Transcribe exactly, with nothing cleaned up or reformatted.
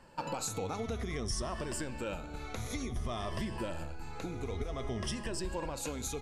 A Pastoral da Criança apresenta Viva a Vida, um programa com dicas e informações sobre